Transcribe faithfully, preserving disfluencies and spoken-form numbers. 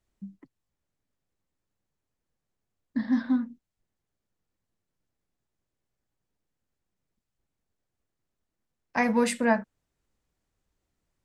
Ay boş bırak.